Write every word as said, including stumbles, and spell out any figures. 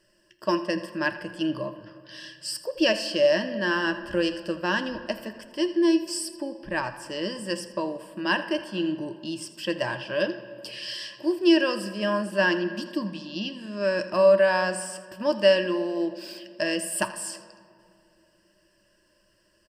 content marketingowych. Skupia się na projektowaniu efektywnej współpracy zespołów marketingu i sprzedaży, głównie rozwiązań B dwa B w, oraz w modelu S A S.